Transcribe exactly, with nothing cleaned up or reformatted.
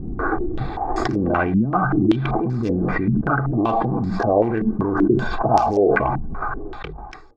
Lainnya nicht in den Wintertagen im Tal des Flusses Rahova.